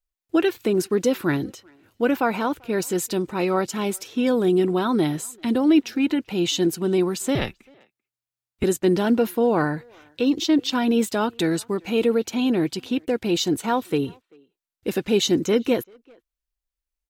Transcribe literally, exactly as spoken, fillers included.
What if things were different? What if our healthcare system prioritized healing and wellness and only treated patients when they were sick? It has been done before. Ancient Chinese doctors were paid a retainer to keep their patients healthy. If a patient did get